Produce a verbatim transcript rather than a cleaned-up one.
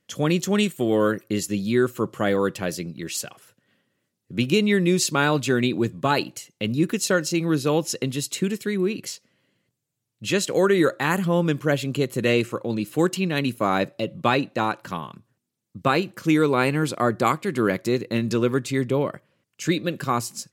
twenty twenty-four is the year for prioritizing yourself. Begin your new smile journey with Byte, and you could start seeing results in just two to three weeks. Just order your at-home impression kit today for only fourteen ninety-five at byte dot com. Byte clear liners are doctor-directed and delivered to your door. Treatment costs